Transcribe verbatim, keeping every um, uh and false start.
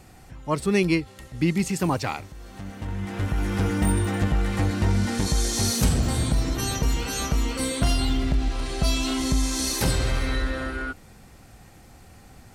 और सुनेंगे बीबीसी समाचार।